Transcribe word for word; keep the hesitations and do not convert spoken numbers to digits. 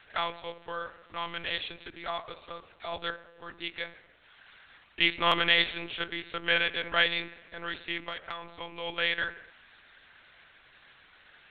council for nomination to the office of elder or deacon. These nominations should be submitted in writing and received by council no later